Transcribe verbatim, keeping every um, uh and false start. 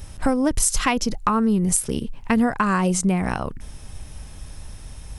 Her lips tightened ominously, and her eyes narrowed.